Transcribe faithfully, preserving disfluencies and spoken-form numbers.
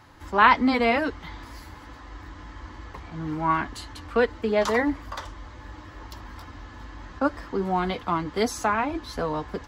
flatten it out, and we want to put the other hook, we want it on this side, so I'll put